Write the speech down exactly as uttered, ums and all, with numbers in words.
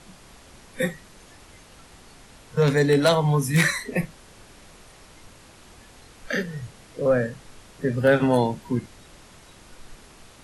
J'avais les larmes aux yeux. Ouais, c'est vraiment cool.